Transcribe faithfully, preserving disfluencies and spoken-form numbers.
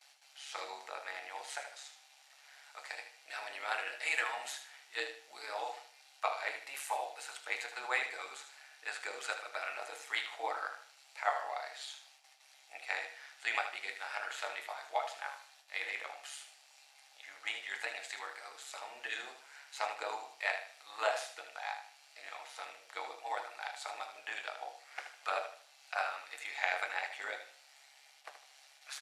So the manual says. Okay, now when you run it at eight ohms, it will, by default, this is basically the way it goes, this goes up about another three quarter power-wise. Okay, so you might be getting one hundred seventy-five watts now at eight ohms. You read your thing and see where it goes. Some do, some go at less than that. You know, some go at more than that. Some of them do double. But um, if you have an accurate